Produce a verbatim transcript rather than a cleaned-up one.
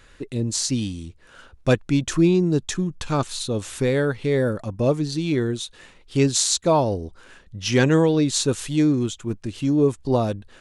and see, but between the two tufts of fair hair above his ears, his skull, generally suffused with the hue of blood,